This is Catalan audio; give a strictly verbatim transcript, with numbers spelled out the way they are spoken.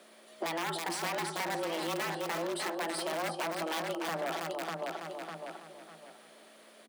La nau espacial estava dirigida per un seqüenciador automàtic de bord.